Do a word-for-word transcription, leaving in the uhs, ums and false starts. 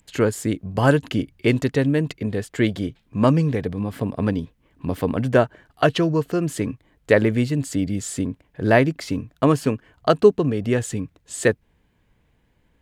ꯇ꯭ꯔꯁꯠꯁꯤ ꯚꯥꯔꯠꯀꯤ ꯑꯦꯟꯇꯔꯇꯦꯟꯃꯦꯟꯠ ꯏꯟꯗꯁꯇ꯭ꯔꯤꯒꯤ ꯃꯃꯤꯡ ꯂꯩꯔꯕ ꯃꯐꯝ ꯑꯃꯅꯤ, ꯃꯐꯝ ꯑꯗꯨꯗ ꯑꯆꯧꯕ ꯐꯤꯜꯝꯁꯤꯡ, ꯇꯦꯂꯤꯚꯤꯖꯟ ꯁꯤꯔꯤꯖꯁꯤꯡ, ꯂꯥꯏꯔꯤꯛꯁꯤꯡ ꯑꯃꯁꯨꯡ ꯑꯇꯣꯞꯄ ꯃꯦꯗꯤꯌꯥꯁꯤꯡ ꯁꯦꯠ